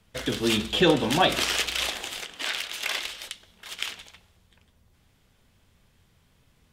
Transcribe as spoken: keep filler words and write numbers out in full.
Effectively kill the mice.